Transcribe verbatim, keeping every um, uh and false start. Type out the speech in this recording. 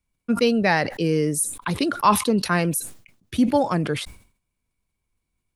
something that is, I think oftentimes people understand